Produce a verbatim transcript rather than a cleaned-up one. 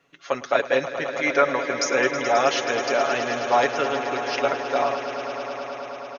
Von drei Bandmitgliedern noch im selben Jahr stellte er einen weiteren Rückschlag dar.